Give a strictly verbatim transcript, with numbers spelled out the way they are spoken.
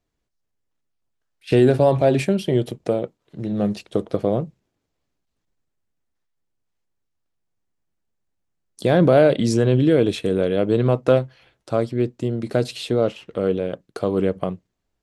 Şeyde falan paylaşıyor musun YouTube'da bilmem TikTok'ta falan? Yani bayağı izlenebiliyor öyle şeyler ya. Benim hatta takip ettiğim birkaç kişi var öyle cover yapan.